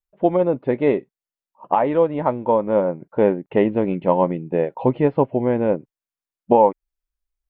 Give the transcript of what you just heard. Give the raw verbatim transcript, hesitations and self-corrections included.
보면은 되게 아이러니한 거는 그 개인적인 경험인데 거기에서 보면은 뭐